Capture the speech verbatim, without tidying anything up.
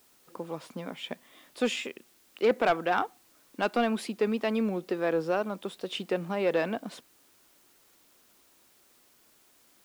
jako vlastně vaše. Což je pravda, na to nemusíte mít ani multiverza, na to stačí tenhle jeden